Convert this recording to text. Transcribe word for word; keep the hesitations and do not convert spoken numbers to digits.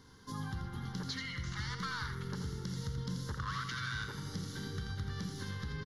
Team, fall back. Roger that.